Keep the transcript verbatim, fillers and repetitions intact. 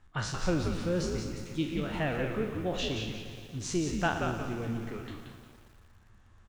I suppose the first thing is to give your hair a good washing and see if that will do any good.